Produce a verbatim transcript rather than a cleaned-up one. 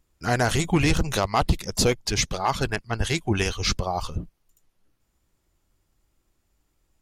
In einer regulären Grammatik erzeugte Sprache nennt man reguläre Sprache.